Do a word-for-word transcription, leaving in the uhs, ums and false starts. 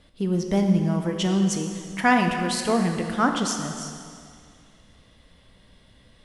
He was bending over Jonesy, trying to restore him to consciousness.